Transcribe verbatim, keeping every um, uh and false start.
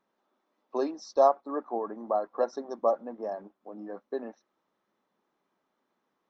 Please stop the recording by pressing the button again when you have finished.